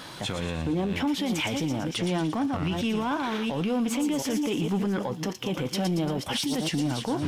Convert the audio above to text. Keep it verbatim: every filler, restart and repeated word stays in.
왜냐하면 평소엔 잘 지내요. 중요한 건 위기와 어려움이 생겼을 때 이 부분을 어떻게 대처하느냐가 훨씬 더 중요하고